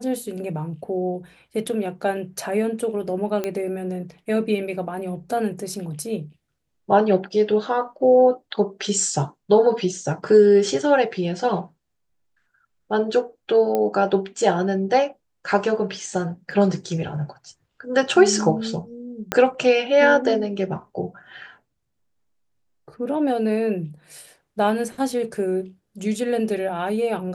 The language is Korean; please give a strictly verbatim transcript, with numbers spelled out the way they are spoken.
질 수 있는 게 많고, 이제 좀 약간 자연 쪽으로 넘어가게 되면은 에어비앤비가 많이 없다는 뜻인 거지? 많이 없기도 하고 더 비싸. 너무 비싸. 그 시설에 비해서 만족도가 높지 않은데 가격은 비싼 그런 느낌이라는 거지. 근데 초이스가 없어. 음, 그렇게 해야 되는 게 음. 맞고. 그러면은 나는 사실 그 뉴질랜드를 아예 안